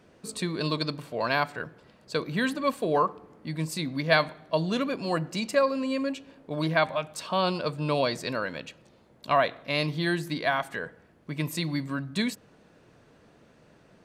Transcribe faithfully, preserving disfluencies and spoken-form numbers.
Two and look at the before and after. So here's the before. You can see we have a little bit more detail in the image, but we have a ton of noise in our image. All right, and here's the after. We can see we've reduced